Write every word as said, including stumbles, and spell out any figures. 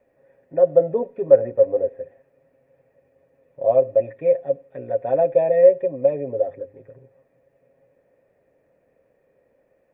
न बंदूक की मर्जी पर मुनहसर है, और बल्कि अब अल्लाह ताला कह रहे हैं कि मैं भी मुदाखलत नहीं करूंगा।